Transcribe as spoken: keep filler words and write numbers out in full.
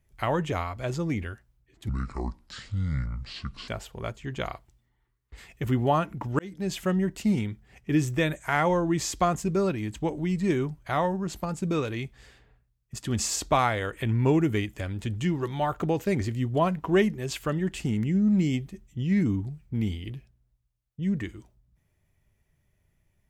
Our job as a leader is to make our team successful. That's your job. If we want greatness from your team, it is then our responsibility. It's what we do. Our responsibility is to inspire and motivate them to do remarkable things. If you want greatness from your team, you need, you need, you do.